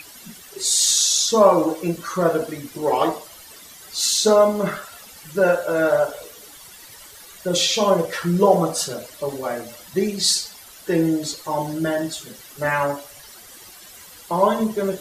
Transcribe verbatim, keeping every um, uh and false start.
It's so incredibly bright. Some that uh, they'll shine a kilometre away. These things are mental. Now, I'm going to